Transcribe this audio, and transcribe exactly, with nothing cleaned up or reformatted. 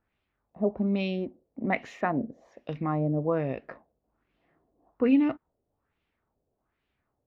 helping me make sense of my inner work. But you know,